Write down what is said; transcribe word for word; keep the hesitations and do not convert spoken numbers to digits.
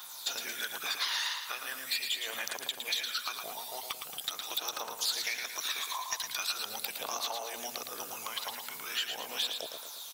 さんじゅうねんごです。来年のにせんじゅうよねん、食べても嬉しいですが、もっともっとここで頭の水源がかけてかけて出すと思ってて、ああ、そういうもんだったと思いました。嬉しく思いました。